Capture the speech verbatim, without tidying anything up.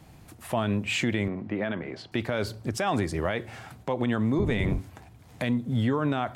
fun shooting the enemies, because it sounds easy, right? But when you're moving and you're not